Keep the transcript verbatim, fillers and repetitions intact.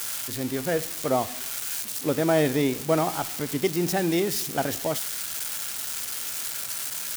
de Sentiofest, però el tema és dir, bueno, a petits incendis la resposta